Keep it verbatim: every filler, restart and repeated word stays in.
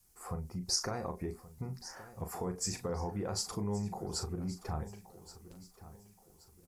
von Deep Sky Objekten erfreut sich bei Hobbyastronomen großer Beliebtheit.